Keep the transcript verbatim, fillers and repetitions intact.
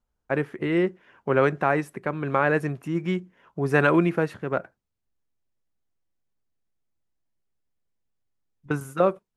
عارف ايه، ولو انت عايز تكمل معاه لازم تيجي. وزنقوني فشخ بقى. بالظبط.